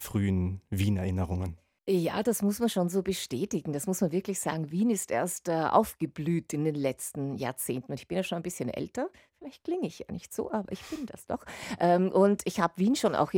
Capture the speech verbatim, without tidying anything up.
frühen Wien-Erinnerungen. Ja, das muss man schon so bestätigen. Das muss man wirklich sagen. Wien ist erst äh, aufgeblüht in den letzten Jahrzehnten. Und ich bin ja schon ein bisschen älter. Vielleicht klinge ich ja nicht so, aber ich bin das doch. Ähm, und ich habe Wien schon auch